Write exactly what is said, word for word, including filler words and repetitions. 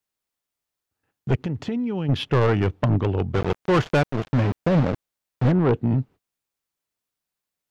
The continuing story of Bungalow Bill, of course, that was made famous and written